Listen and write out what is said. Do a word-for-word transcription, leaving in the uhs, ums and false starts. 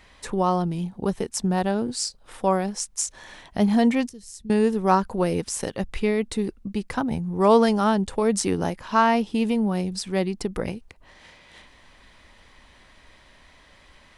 Tuolumne, with its meadows, forests, and hundreds of smooth rock waves that appeared to be coming, rolling on towards you like high, heaving waves ready to break.